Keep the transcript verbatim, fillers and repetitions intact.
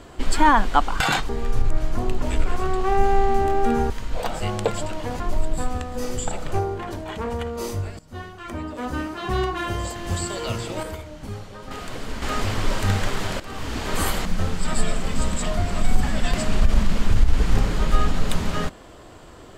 체할까봐.